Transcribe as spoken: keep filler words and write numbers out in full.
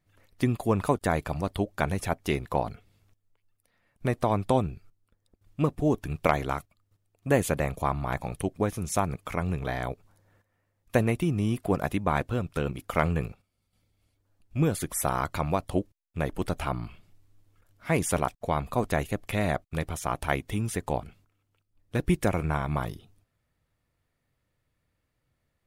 จึงควรเข้าใจคำว่าทุกข์กันให้ชัดเจนก่อนในตอนต้นเมื่อพูดถึงไตรลักษณ์ได้แสดงความหมายของทุกข์ไว้สั้นๆครั้งหนึ่งแล้วแต่ในที่นี้ควรอธิบายเพิ่มเติมอีกครั้งหนึ่งเมื่อศึกษาคำว่าทุกข์ในพุทธธรรมให้สลัดความเข้าใจแคบๆในภาษาไทยทิ้งเสียก่อนและพิจารณาใหม่